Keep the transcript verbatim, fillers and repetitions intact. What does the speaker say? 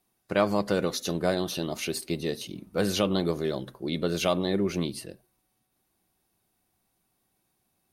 Prawa te rozciągają się na wszystkie dzieci, bez żadnego wyjątku i bez żadnej różnicy